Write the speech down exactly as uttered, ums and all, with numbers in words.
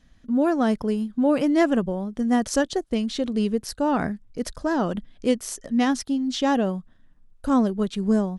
More likely, more inevitable than that such a thing should leave its scar, its cloud, its masking shadow. Call it what you will.